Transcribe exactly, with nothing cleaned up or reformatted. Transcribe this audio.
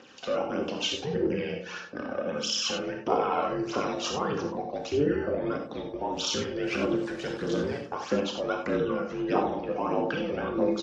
Alors l'intensité, mais euh, ce n'est pas une fin en soi, il faut qu'on continue. On, a, on sait déjà depuis quelques années à faire ce qu'on appelle vulgairement du roll-hopping, donc